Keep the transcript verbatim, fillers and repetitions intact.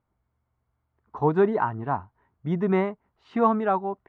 거절이 아니라 믿음의 시험이라고